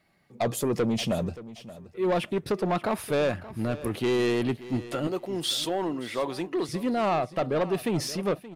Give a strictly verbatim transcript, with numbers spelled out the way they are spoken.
Absolutamente nada. Eu acho que ele precisa tomar café, né? Porque ele anda com sono nos jogos, inclusive na tabela defensiva.